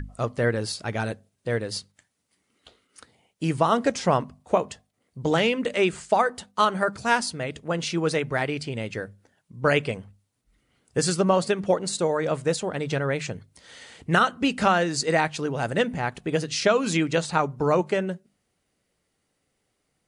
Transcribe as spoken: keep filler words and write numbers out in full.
Oh, there it is. I got it. There it is. Ivanka Trump, quote, blamed a fart on her classmate when she was a bratty teenager. Breaking. This is the most important story of this or any generation. Not because it actually will have an impact, because it shows you just how broken